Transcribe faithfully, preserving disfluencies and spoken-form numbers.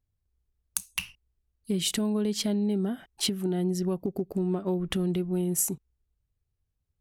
Ekitongole kya NEMA kivunaanyizibwa ku kukuuma obutonde bw'ensi.